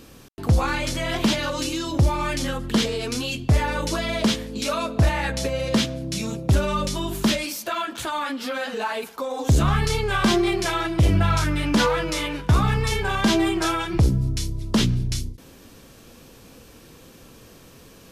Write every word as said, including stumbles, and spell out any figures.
Why the hell you wanna play me that way? You're bad, babe. You double-faced entendre. Life goes on and on and on and on and on and on and on and on.